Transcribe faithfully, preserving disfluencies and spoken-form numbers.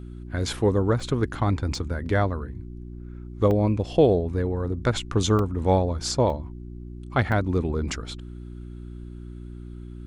As for the rest of the contents of that gallery, though on the whole they were the best preserved of all I saw, I had little interest.